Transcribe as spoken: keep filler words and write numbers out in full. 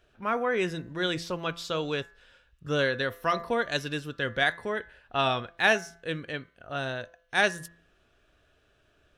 My worry isn't really so much so with their their front court as it is with their back court. Um, as uh, as it's